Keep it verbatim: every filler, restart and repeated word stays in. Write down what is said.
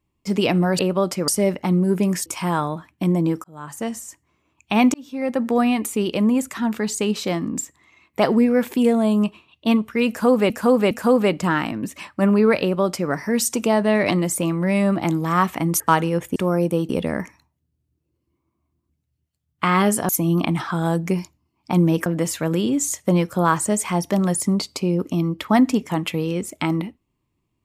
to the immersive, able to immersive and moving tell in the new Colossus, and to hear the buoyancy in these conversations that we were feeling in pre-COVID, COVID, COVID times, when we were able to rehearse together in the same room and laugh and audio story theater. As I sing and hug and make of this release, the new Colossus has been listened to in twenty countries and